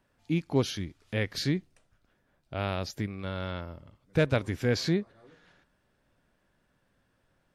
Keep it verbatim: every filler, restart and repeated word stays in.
είκοσι έξι α, στην α, τέταρτη θέση.